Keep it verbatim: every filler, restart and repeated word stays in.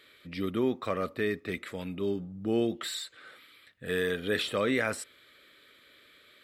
جودو، کاراته، تکواندو، بوکس رشته‌هایی هست